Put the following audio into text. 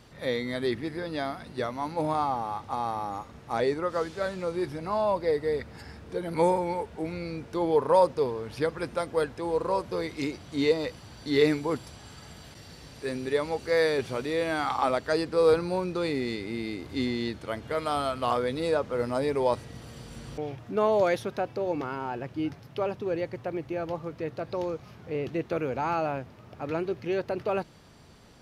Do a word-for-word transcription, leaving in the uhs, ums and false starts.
En el edificio llamamos a, a, a Hidrocapital y nos dicen no, que, que tenemos un, un tubo roto, siempre están con el tubo roto y, y, y, es, y es embuste. Tendríamos que salir a la calle todo el mundo y, y, y trancar la, la avenida, pero nadie lo hace. No, eso está todo mal. Aquí todas las tuberías que están metidas abajo está todo eh, deterioradas. Hablando criollo, están todas las